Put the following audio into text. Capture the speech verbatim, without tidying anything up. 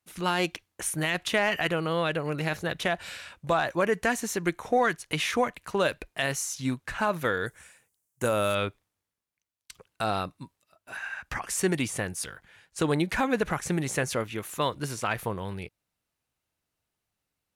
like Snapchat. I don't know. I don't really have Snapchat. But what it does is it records a short clip as you cover the uh, proximity sensor. So when you cover the proximity sensor of your phone, this is iPhone only.